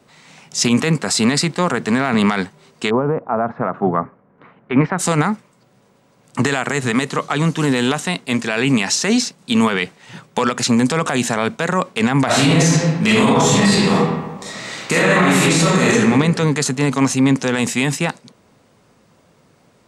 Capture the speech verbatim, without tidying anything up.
Se intenta sin éxito retener al animal, que vuelve a darse a la fuga. En esta zona de la red de metro hay un túnel de enlace entre la línea seis y nueve, por lo que se intentó localizar al perro en ambas líneas, de nuevo sin éxito. Queda de manifiesto que desde el momento en que se tiene conocimiento de la incidencia,